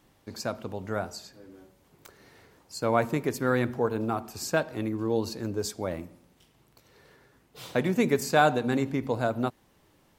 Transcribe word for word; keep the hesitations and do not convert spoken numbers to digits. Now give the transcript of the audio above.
acceptable dress. Amen. So I think it's very important not to set any rules in this way. I do think it's sad that many people have nothing